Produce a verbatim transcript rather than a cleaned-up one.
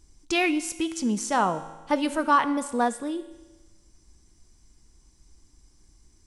Dare you speak to me so? Have you forgotten Miss Leslie?